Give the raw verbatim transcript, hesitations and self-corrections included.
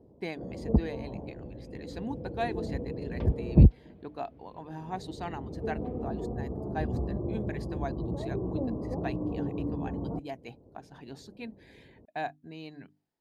TEMissä, työ- ja elinkeinoministeriössä, mutta kaivosjätedirektiivi, joka on vähän hassu sana, mutta se tarkoittaa just näitä kaivosten ympäristövaikutuksia, muita, siis kaikkia, eikä vain niin jäte kasaa jossakin, äh, niin